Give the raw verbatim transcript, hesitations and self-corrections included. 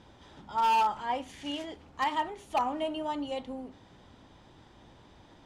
uh, I feel I haven't found anyone yet who